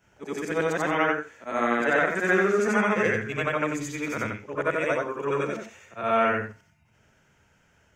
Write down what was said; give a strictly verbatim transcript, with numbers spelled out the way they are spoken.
আর